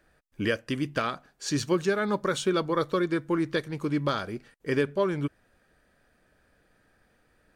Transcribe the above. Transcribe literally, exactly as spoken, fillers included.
Le attività si svolgeranno presso i laboratori del Politecnico di Bari e del Polo Industriale